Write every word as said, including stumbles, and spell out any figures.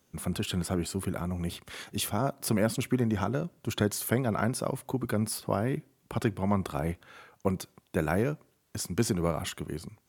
Von Tischtennis habe ich so viel Ahnung nicht. Ich fahre zum ersten Spiel in die Halle. Du stellst Feng an eins auf, Kubik an zwei, Patrick Baumann drei. Und der Laie ist ein bisschen überrascht gewesen.